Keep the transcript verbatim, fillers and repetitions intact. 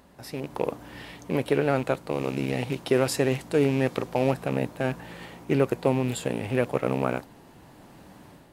Cinco, y me quiero levantar todos los días y quiero hacer esto y me propongo esta meta y lo que todo el mundo sueña es ir a correr un maratón.